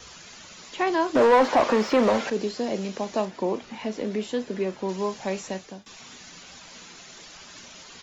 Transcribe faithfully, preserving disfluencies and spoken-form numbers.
China, the world's top consumer, producer and importer of gold, has ambitions to be a global price setter.